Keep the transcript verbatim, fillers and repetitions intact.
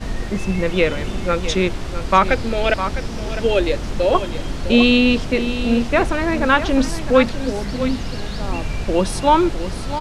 Mislim, ne vjerujem. Znači, fakat mora, fakat mora voljeti to. I htjela sam na neki način spojiti s poslom.